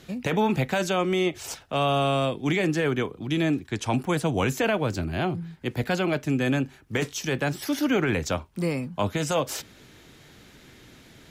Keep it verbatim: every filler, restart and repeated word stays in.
대부분 백화점이 어 우리가 이제 우리 우리는 그 점포에서 월세라고 하잖아요. 음. 백화점 같은 데는 매출에 대한 수수료를 내죠. 네. 어 그래서